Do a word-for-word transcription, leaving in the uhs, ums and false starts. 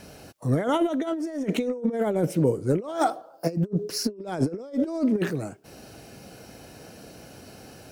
אומר רבא גם זה, זה כאילו אומר על עצמו, זה לא עדות פסולה, זה לא עדות בכלל.